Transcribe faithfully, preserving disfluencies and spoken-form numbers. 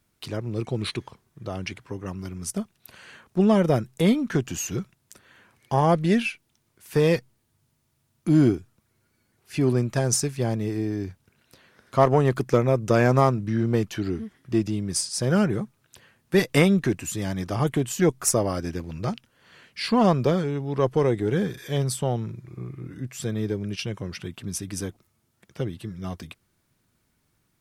Bunları konuştuk daha önceki programlarımızda. Bunlardan en kötüsü A bir F I Fuel Intensive, yani e, karbon yakıtlarına dayanan büyüme türü dediğimiz senaryo ve en kötüsü, yani daha kötüsü yok kısa vadede bundan. Şu anda e, bu rapora göre en son üç seneyi de bunun içine koymuşlar, iki bin sekize tabii iki bin altı